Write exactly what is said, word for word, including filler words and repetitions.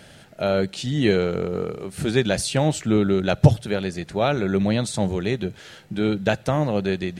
euh, qui euh, faisait de la science le, le, la porte vers les étoiles, le moyen de s'envoler, de, de, d'atteindre des, des,